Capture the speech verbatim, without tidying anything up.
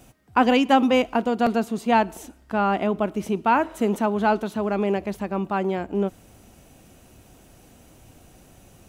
Agrair també a tots els associats que heu participat. Sense vosaltres segurament aquesta campanya no...